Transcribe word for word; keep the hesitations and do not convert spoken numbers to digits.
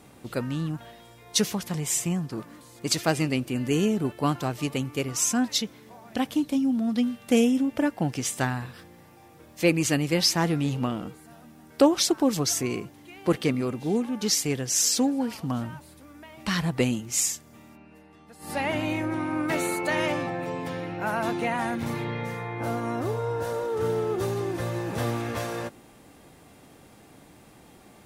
o caminho, te fortalecendo e te fazendo entender o quanto a vida é interessante para quem tem o mundo inteiro para conquistar. Feliz aniversário, minha irmã. Torço por você, porque me orgulho de ser a sua irmã. Parabéns. Same mistake again. Oh.